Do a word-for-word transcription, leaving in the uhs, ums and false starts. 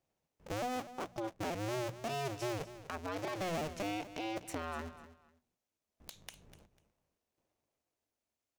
ọkọ̀ pẹ̀lú méjì àbájáde rẹ̀ jẹ́ ẹ̀ta.